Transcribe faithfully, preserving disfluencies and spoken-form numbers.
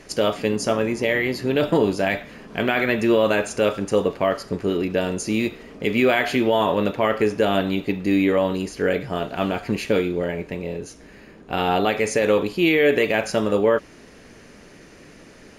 stuff in some of these areas. Who knows? I, I'm not going to do all that stuff until the park's completely done. So you, if you actually want, when the park is done, you could do your own Easter egg hunt. I'm not going to show you where anything is. Uh, like I said, over here, they got some of the work.